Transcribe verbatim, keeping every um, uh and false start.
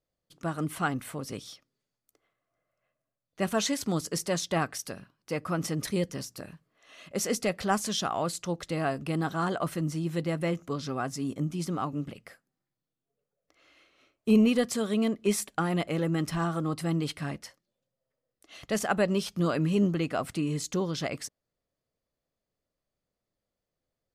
Feind vor sich. Der Faschismus ist der stärkste, der konzentrierteste. Es ist der klassische Ausdruck der Generaloffensive der Weltbourgeoisie in diesem Augenblick. Ihn niederzuringen ist eine elementare Notwendigkeit. Das aber nicht nur im Hinblick auf die historische Existenz